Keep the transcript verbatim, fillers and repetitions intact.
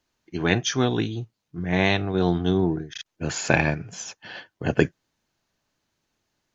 Eventually, man will nourish the sands where the